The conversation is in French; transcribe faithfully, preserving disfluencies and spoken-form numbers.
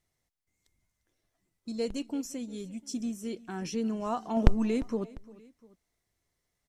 Il est déconseillé d'utiliser un génois enroulé pour